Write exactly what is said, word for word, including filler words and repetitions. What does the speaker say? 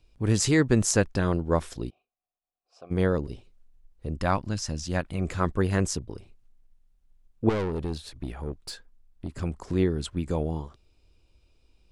What has here been set down roughly, summarily, and doubtless as yet incomprehensibly, will, it is to be hoped, become clear as we go on.